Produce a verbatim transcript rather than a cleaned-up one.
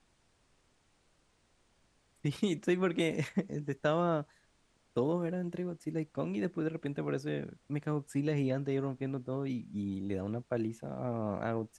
Sí, sí, porque estaba todo era entre Godzilla y Kong y después de repente aparece Mechagodzilla gigante ahí rompiendo todo y, y le da una paliza a, a Godzilla.